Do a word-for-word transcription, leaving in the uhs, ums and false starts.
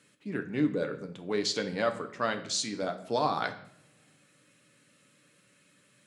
Peter knew better than to waste any effort trying to see that fly.